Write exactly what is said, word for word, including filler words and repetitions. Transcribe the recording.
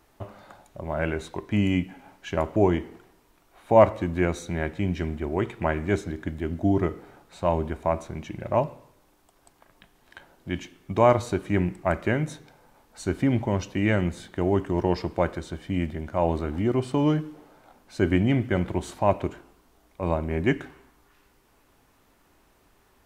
mai ales copiii, și apoi foarte des ne atingem de ochi, mai des decât de gură sau de față în general. Deci doar să fim atenți, să fim conștienți că ochiul roșu poate să fie din cauza virusului, să venim pentru sfaturi la medic.